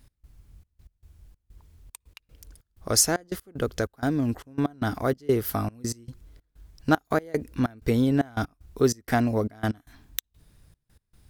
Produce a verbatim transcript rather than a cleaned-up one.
Ɔsagyefo Doctor Kwame Nkrumah na ɔgye fanwuzi na ɔyɛ mampanyin a ozikan wɔ Ghana.